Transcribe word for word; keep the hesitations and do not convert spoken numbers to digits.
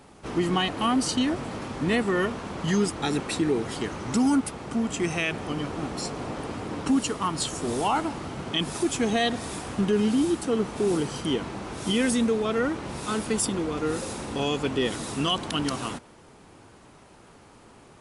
With my arms here, never use as a pillow here. Don't put your head on your arms. Put your arms forward and put your head in the little hole here. Ears in the water, and face in the water over there, not on your arm.